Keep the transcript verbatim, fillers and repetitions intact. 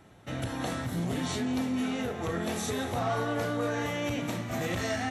Wishing it were so far away.